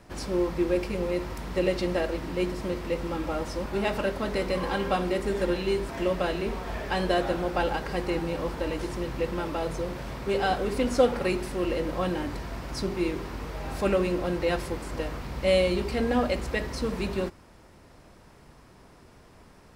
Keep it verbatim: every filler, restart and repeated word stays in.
To be working with the legendary Ladysmith Black Mambazo. We have recorded an album that is released globally under the Mobile Academy of the Ladysmith Black Mambazo. We, are, we feel so grateful and honored to be following on their footsteps. Uh, you can now expect two videos.